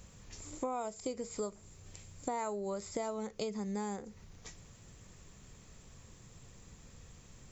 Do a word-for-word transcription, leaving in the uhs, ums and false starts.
four six five seven eight nine